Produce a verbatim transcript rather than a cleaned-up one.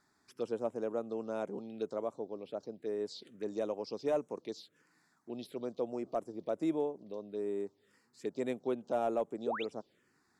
Esto se está celebrando una reunión de trabajo con los agentes del diálogo social porque es un instrumento muy participativo donde se tiene en cuenta la opinión de los agentes.